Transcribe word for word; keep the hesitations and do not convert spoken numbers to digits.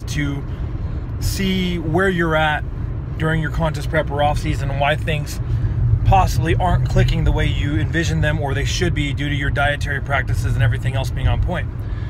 to see where you're at during your contest prep or off season and why things possibly aren't clicking the way you envision them or they should be due to your dietary practices and everything else being on point.